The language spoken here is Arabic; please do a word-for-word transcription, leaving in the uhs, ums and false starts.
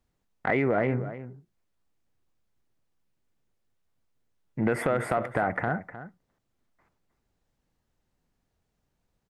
ايوه ايوه. ده السؤال الصعب بتاعك ها.